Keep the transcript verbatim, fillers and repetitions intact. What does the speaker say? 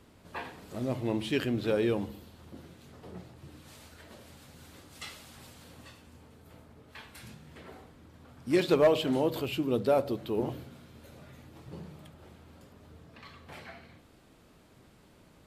אנחנו נמשיך עם זה היום. יש דבר שמאוד חשוב לדעת אותו.